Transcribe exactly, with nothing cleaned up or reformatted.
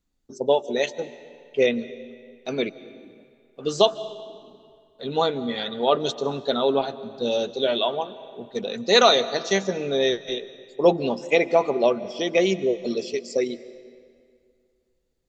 الفضاء في الاخر كان امريكا بالظبط. المهم يعني وارمسترونج كان اول واحد طلع القمر وكده. انت ايه رايك؟ هل شايف ان خروجنا خارج كوكب الارض شيء جيد ولا شيء سيء؟